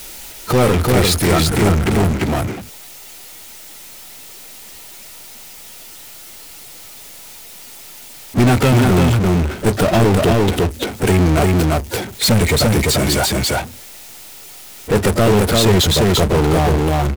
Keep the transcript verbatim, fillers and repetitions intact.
Carl Christian Lundman. Minä tahdon, että autot, rinnat, särkevät itsensä. Että talot seisovat katollaan.